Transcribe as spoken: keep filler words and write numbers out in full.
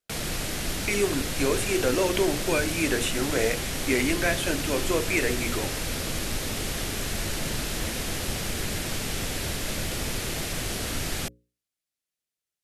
利用游戏的漏洞获益的行为，也应该算作作弊的一种。